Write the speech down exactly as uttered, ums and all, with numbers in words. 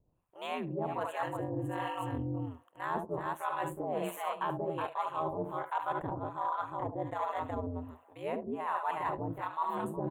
Na ewie bɔsɛnsɛnsɛn na aso aframase sɛ abɛyɛ ɔhaw for abaka ɔhaw ɔhaw dadaw dadaw bea bia wada wada